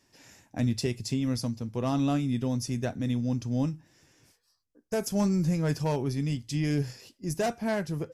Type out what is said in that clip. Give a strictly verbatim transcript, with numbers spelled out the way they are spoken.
and you take a team or something. But online, you don't see that many one-to-one. That's one thing I thought was unique. Do you, is that part of